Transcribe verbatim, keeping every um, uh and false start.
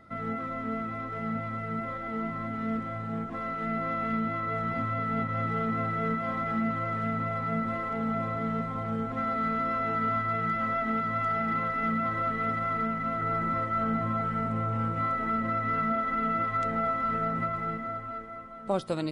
Poštovani